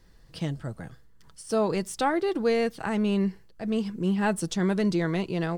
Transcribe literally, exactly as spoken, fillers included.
CAN program? So it started with, I mean, I mean, me has a term of endearment, you know,